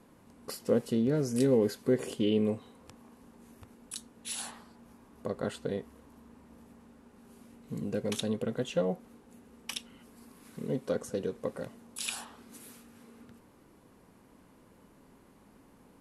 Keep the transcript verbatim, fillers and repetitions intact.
Кстати, я сделал СП Хейну. Пока что до конца не прокачал. Ну и так сойдет пока.